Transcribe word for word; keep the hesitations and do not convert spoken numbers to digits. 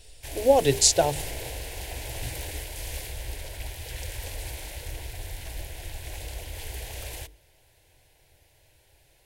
wadded stuff.